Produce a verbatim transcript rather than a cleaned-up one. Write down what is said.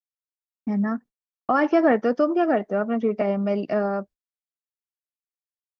है ना। और क्या करते हो तुम, क्या करते हो अपने फ्री टाइम में? अ,